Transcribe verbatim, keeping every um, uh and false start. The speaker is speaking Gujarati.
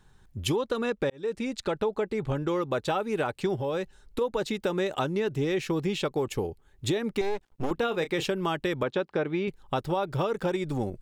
જો તમે પહેલેથી જ કટોકટી ભંડોળ બચાવી રાખ્યું હોય, તો પછી તમે અન્ય ધ્યેય શોધી શકો છો, જેમ કે મોટા વેકેશન માટે બચત કરવી અથવા ઘર ખરીદવું.